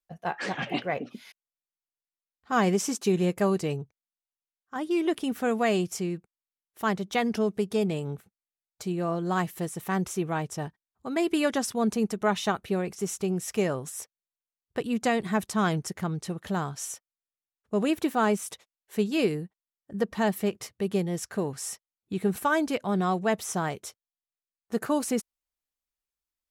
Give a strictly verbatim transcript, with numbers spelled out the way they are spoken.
that would be great. Hi, this is Julia Golding. Are you looking for a way to find a gentle beginning to your life as a fantasy writer? Or maybe you're just wanting to brush up your existing skills, but you don't have time to come to a class. Well, we've devised for you the perfect beginner's course. You can find it on our website. The course is